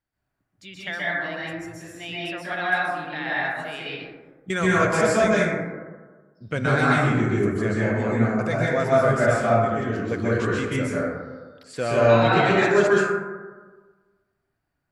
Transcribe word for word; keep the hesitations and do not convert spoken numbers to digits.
do terrible things to snakes, or what else do you have? Let's see. You know, you know like something benign you can do, for example, you know, I think the last time I saw the picture was like licorice pizza. So, you can get licorice